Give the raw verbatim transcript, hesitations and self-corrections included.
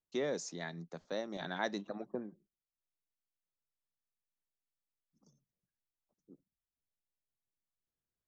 اكياس يعني، انت فاهم يعني، عادي انت ممكن.